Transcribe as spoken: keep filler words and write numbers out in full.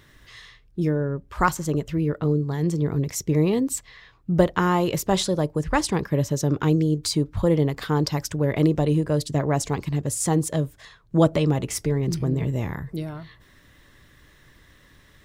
You're processing it through your own lens and your own experience. But I, especially like with restaurant criticism, I need to put it in a context where anybody who goes to that restaurant can have a sense of what they might experience mm-hmm. when they're there. Yeah.